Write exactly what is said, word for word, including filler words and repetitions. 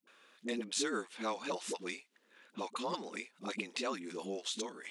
and observe how healthily, how calmly I can tell you the whole story.